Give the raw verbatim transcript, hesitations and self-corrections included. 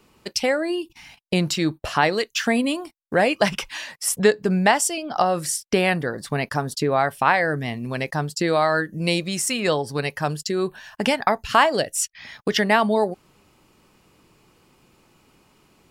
military into pilot training, right? Like the, the messing of standards when it comes to our firemen, when it comes to our Navy SEALs, when it comes to, again, our pilots, which are now more